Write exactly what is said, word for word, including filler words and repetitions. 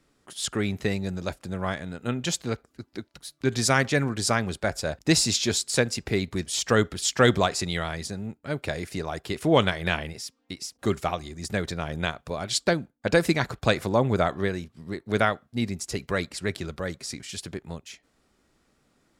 screen thing and the left and the right, and, and just the, the the design, general design was better. This is just Centipede with strobe strobe lights in your eyes, and okay, if you like it for one ninety-nine, it's it's good value. There's no denying that. But I just don't I don't think I could play it for long without really without needing to take breaks, regular breaks. It was just a bit much.